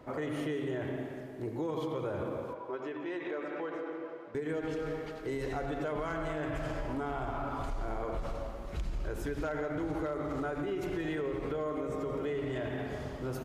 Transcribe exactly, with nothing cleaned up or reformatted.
крещения Господа. Но теперь Господь берет и обетование на э, Святаго Духа на весь период до наступления